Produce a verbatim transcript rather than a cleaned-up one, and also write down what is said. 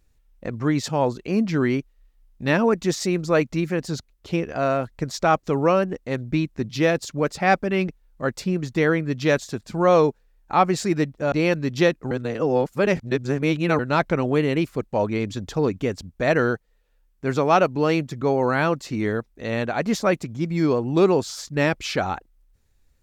and Breece Hall's injury, now it just seems like defenses can't, uh, can stop the run and beat the Jets. What's happening? Are teams daring the Jets to throw? Obviously, the uh, Dan, the Jet, and the oh, I mean, you know, they're not going to win any football games until it gets better. There's a lot of blame to go around here, and I just like to give you a little snapshot